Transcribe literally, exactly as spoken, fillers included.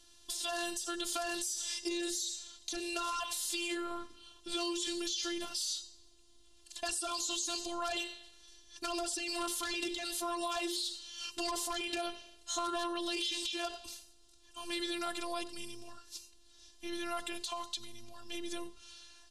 Defense, our defense is to not fear those who mistreat us. That sounds so simple, right? Now, I'm not saying we're afraid again for our lives, but we're afraid to hurt our relationship. Oh, maybe they're not going to like me anymore. Maybe they're not going to talk to me anymore. Maybe they'll